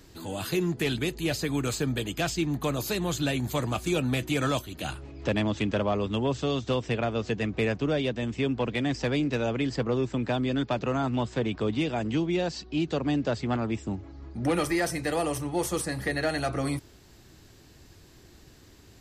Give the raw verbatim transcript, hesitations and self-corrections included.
Agente Helvetia Seguros en Benicàssim conocemos la información meteorológica. Tenemos intervalos nubosos, doce grados de temperatura y atención porque en ese veinte de abril se produce un cambio en el patrón atmosférico. Llegan lluvias y tormentas. Iván Albizu. Buenos días, intervalos nubosos en general en la provincia.